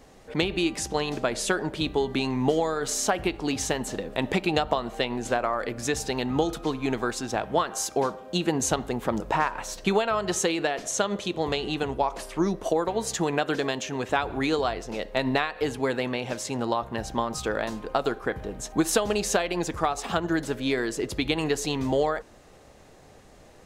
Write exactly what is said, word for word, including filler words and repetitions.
may be explained by certain people being more psychically sensitive and picking up on things that are existing in multiple universes at once, or even something from the past. He went on to say that some people may even walk through portals to another dimension without realizing it, and that is where they may have seen the Loch Ness Monster and other cryptids. With so many sightings across hundreds of years, it's beginning to seem more